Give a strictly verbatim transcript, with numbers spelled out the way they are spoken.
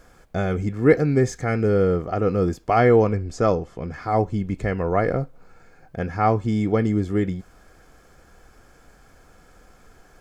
Um, he'd written this kind of, I don't know, this bio on himself on how he became a writer and how he, when he was really